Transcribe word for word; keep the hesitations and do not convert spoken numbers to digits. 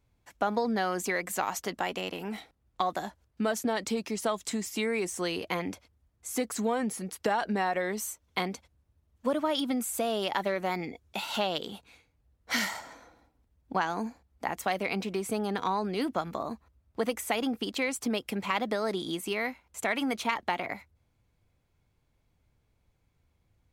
Bumble knows you're exhausted by dating. All the, must not take yourself too seriously, and six one since that matters, and what do I even say other than, hey? Well, that's why they're introducing an all-new Bumble, with exciting features to make compatibility easier, starting the chat better,